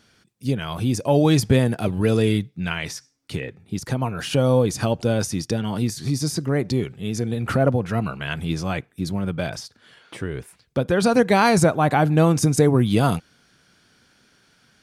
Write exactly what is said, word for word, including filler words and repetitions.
you know, he's always been a really nice kid. He's come on our show. He's helped us. He's done all, he's, he's just a great dude. He's an incredible drummer, man. He's like, he's one of the best. Truth. But there's other guys that like I've known since they were young.